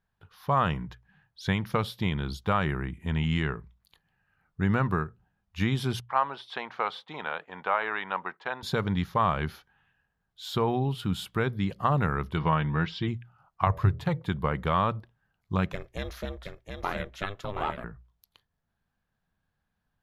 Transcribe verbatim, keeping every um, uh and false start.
Find Saint Faustina's diary in a year. Remember, Jesus promised Saint Faustina in diary number ten seventy-five, souls who spread the honor of divine mercy are protected by God like an infant by a gentle ladder.